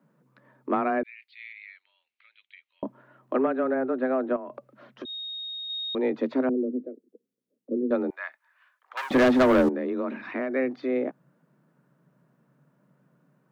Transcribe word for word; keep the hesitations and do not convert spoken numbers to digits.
말아야 될지 뭐 그런 적도 있고 얼마 전에도 제가 저 분이 제 차를 한번 살짝 건드렸는데 범죄를 하시라고 그랬는데 이걸 해야 될지